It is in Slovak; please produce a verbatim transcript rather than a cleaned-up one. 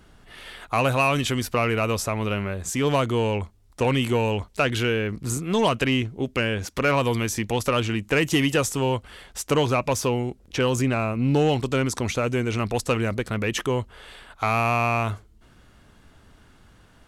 Ale hlavne, čo mi spravili radosť, samozrejme, Silva gól, Tony gól, takže z nula tri úplne s prehľadom sme si postrážili tretie víťazstvo z troch zápasov Chelsea na novom tottenhamskom štádione, takže nám postavili na pekné béčko a